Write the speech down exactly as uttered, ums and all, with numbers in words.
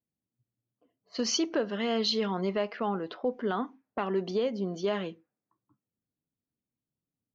Ceux-ci peuvent réagir en évacuant le trop-plein par le biais d'une diarrhée.